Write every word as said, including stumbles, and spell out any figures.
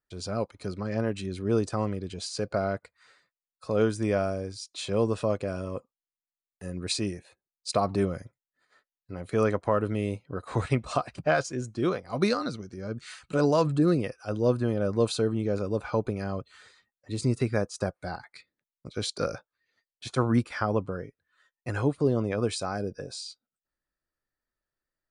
just out because my energy is really telling me to just sit back, close the eyes, chill the fuck out, and receive. Stop doing. And I feel like a part of me recording podcasts is doing. I'll be honest with you. I, but I love doing it. I love doing it. I love serving you guys. I love helping out. I just need to take that step back. Just to, just to recalibrate. And hopefully on the other side of this,